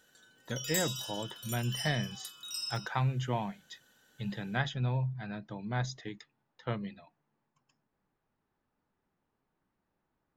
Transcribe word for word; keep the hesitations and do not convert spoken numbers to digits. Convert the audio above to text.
The airport maintains a conjoint international and domestic terminal.